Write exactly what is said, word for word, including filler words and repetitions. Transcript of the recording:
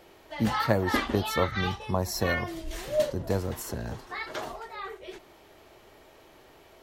He carries bits of me, myself, the desert said.